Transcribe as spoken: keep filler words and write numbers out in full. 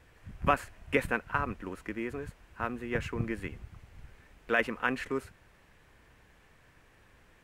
Was gestern Abend los gewesen ist, haben Sie ja schon gesehen. Gleich im Anschluss